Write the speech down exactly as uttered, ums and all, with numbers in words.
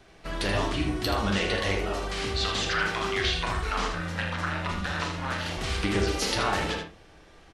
To help you dominate at Halo. So strap on your Spartan armor and grab a battle rifle. Because it's time